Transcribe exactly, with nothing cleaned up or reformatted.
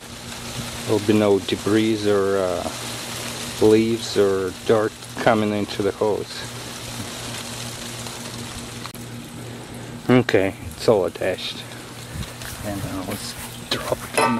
There'll be no debris or uh, leaves or dirt coming into the hose. Okay, it's all attached. And uh, let's drop it in